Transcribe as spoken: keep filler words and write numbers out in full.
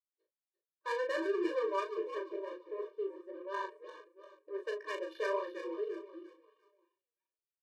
I remember we were watching something on chess pieces in Alaska. There was some kind of show on T V.